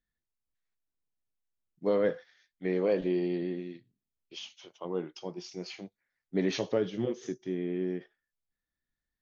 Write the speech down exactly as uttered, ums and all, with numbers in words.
Ouais, ouais. Mais ouais, les, les ch- enfin, ouais, le tour en destination. Mais les championnats du monde, c'était,